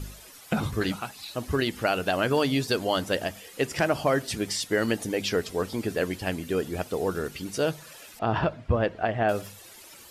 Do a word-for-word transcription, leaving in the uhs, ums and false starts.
I'm pretty, oh, I'm pretty proud of that one. I've only used it once. I, I, it's kind of hard to experiment to make sure it's working because every time you do it, you have to order a pizza. Uh, but I have,